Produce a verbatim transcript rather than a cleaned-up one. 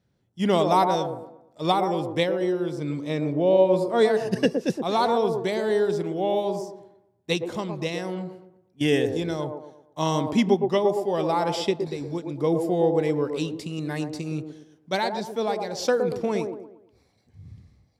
you know, a lot of a lot of those barriers and, and walls. Oh yeah, a lot of those barriers and walls, they come down. Yeah, you know, um, people go for a lot of shit that they wouldn't go for when they were eighteen, nineteen. But I just feel like at a certain point,